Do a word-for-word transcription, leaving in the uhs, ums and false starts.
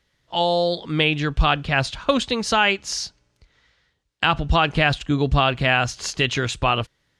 all major podcast hosting sites, Apple Podcasts, Google Podcasts, Stitcher, Spotify,